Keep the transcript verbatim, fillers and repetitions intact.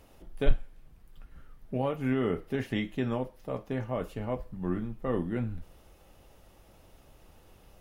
og har røte slik i natt at jeg har ikke hatt blund på øynene.